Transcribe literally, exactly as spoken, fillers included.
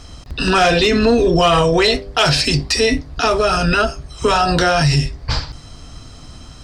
mwalimu wawe afite abana bangahe?